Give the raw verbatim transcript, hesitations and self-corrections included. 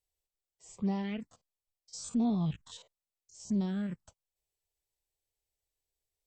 snart, snart, snart.